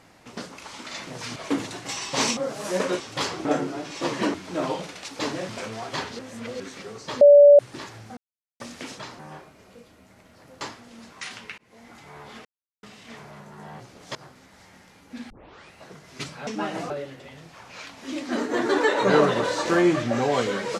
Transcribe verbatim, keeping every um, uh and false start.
No. There was a strange noise.